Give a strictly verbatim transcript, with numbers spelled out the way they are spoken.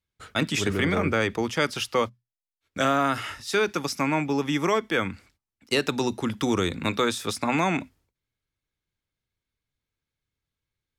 античных времен, времен, да. И получается, что э, все это в основном было в Европе, и это было культурой. Ну, то есть, в основном